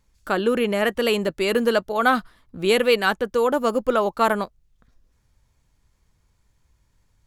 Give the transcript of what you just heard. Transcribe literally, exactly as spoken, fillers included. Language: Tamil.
கல்லூரி நேரத்துல இந்த பேருந்துல போனா வியர்வை நாத்தத்தோட வகுப்புல உக்காரணும்.